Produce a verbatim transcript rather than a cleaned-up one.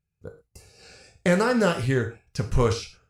And I'm not here to push